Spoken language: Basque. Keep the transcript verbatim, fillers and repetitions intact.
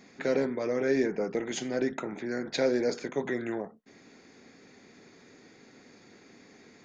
Politikaren baloreei eta etorkizunari konfidantza adierazteko keinua.